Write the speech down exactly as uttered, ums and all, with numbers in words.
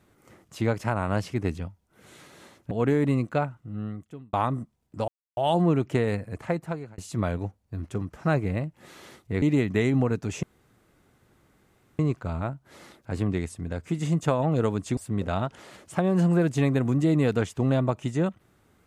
지각 잘 안 하시게 되죠. 월요일이니까 음, 좀 마음 너무 이렇게 타이트하게 가시지 말고 좀 편하게 예, 일 일 내일 모레 또 쉬니까 가시면 되겠습니다. 퀴즈 신청 여러분 지금 있습니다. 삼 연 상대로 진행되는 문재인의 여덟 시 동네 한바 퀴즈.